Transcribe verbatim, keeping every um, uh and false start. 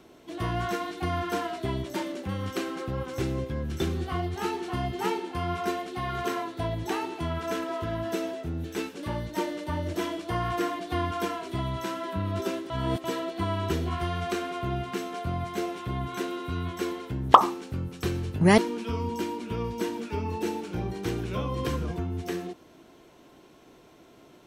Red,